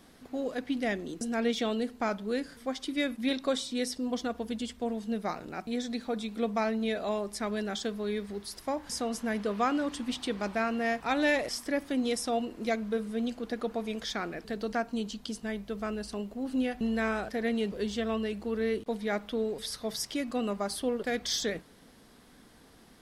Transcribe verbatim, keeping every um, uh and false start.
Ku epidemii znalezionych, padłych, właściwie wielkość jest, można powiedzieć, porównywalna. Jeżeli chodzi globalnie o całe nasze województwo, są znajdowane, oczywiście badane, ale strefy nie są jakby w wyniku tego powiększane. Te dodatnie dziki znajdowane są głównie na terenie Zielonej Góry, powiatu wschowskiego, Nowa Sól, te trzy.